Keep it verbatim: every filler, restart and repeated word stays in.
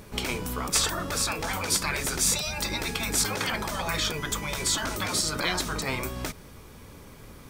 came from. Started with some rodent studies that seemed to indicate some kind of correlation between certain doses of aspartame